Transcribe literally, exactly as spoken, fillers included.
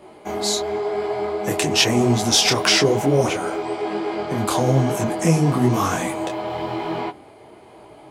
They can change the structure of water and calm an angry mind.